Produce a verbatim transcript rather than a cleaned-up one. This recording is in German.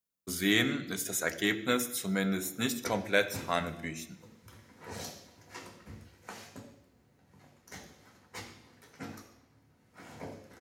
So gesehen ist das Ergebnis zumindest nicht komplett Hanebüchen.